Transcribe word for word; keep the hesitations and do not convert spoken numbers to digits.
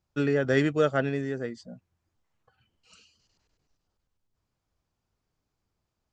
लिया, दही भी पूरा खाने नहीं दिया सही से।